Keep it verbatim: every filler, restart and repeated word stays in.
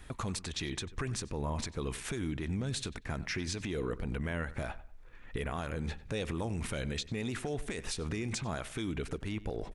constitute a principal article of food in most of the countries of Europe and America. In Ireland, they have long furnished nearly four-fifths of the entire food of the people.